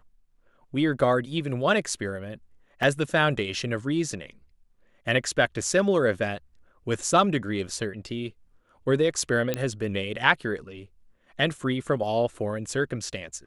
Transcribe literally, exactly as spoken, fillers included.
We regard even one experiment as the foundation of reasoning, and expect a similar event with some degree of certainty where the experiment has been made accurately and free from all foreign circumstances.